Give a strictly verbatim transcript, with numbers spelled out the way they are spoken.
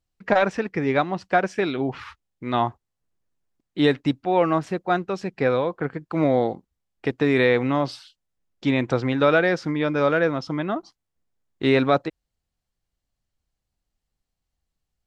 cárcel, que digamos cárcel, uff, no. Y el tipo no sé cuánto se quedó, creo que como, ¿qué te diré? Unos quinientos mil dólares, un millón de dólares más o menos. Y el vato,